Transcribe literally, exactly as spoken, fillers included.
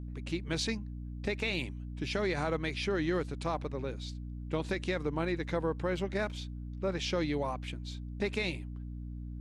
but keep missing? Take AIM to show you how to make sure you're at the top of the list. Don't think you have the money to cover appraisal gaps? Let us show you options. Take AIM.